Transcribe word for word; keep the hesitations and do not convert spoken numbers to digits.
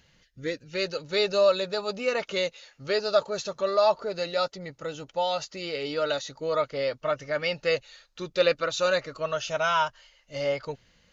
Ve- Vedo, vedo, le devo dire che vedo da questo colloquio degli ottimi presupposti e io le assicuro che praticamente tutte le persone che conoscerà eh, con